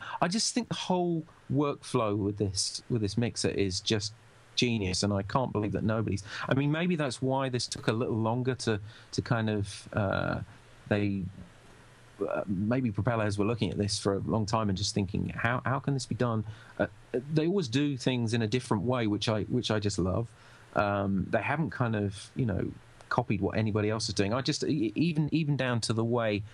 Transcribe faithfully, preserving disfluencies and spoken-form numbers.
I just think the whole workflow with this with this mixer is just genius, and I can't believe that nobody's. I mean, maybe that's why this took a little longer to to kind of uh, they. Uh, maybe propeller heads were looking at this for a long time and just thinking, how how can this be done? Uh, they always do things in a different way, which I which I just love. Um, they haven't kind of you know copied what anybody else is doing. I just even even down to the way